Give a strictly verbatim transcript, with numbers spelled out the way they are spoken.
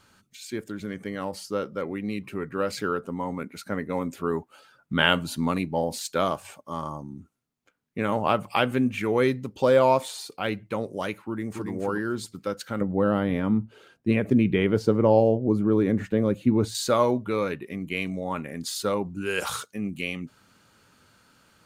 see if there's anything else that, that we need to address here at the moment. Just kind of going through Mavs Moneyball stuff. Um, you know, I've, I've enjoyed the playoffs. I don't like rooting for rooting the Warriors, for- but that's kind of where I am. The Anthony Davis of it all was really interesting. Like, he was so good in game one and so blech in game